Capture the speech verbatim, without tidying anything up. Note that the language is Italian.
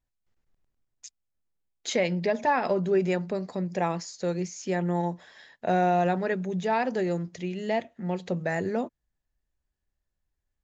Cioè, in realtà ho due idee un po' in contrasto, che siano eh, L'amore bugiardo, che è un thriller molto bello.